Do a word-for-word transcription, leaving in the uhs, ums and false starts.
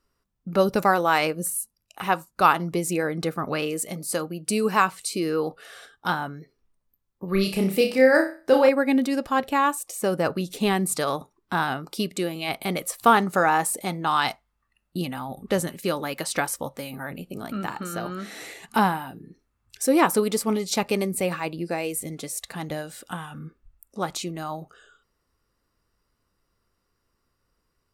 both of our lives have gotten busier in different ways. And so we do have to um, reconfigure the way we're going to do the podcast so that we can still um, keep doing it. And it's fun for us and not, you know, doesn't feel like a stressful thing or anything like mm-hmm. that. So, um, so yeah, so we just wanted to check in and say hi to you guys and just kind of um, let you know